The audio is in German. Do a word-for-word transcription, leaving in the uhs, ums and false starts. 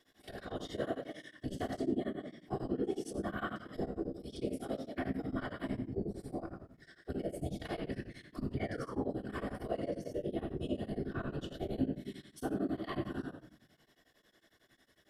auf der Couch höre. Und ich dachte mir, warum nicht so eine Art Hörbuch? Ich lese euch einfach mal ein Buch vor. Und jetzt nicht ein komplettes Buch in einer Folge, das würde ja mega den Rahmen sprengen, sondern halt einfach